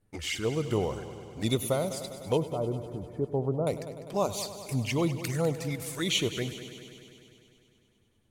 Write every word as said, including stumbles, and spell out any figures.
Sheila Adore. Need it fast? Most items can ship overnight. Plus, enjoy guaranteed free shipping